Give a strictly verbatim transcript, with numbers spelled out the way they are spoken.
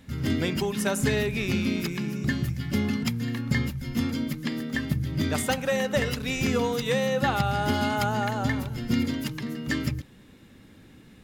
me impulsa a seguir. La sangre del río lleva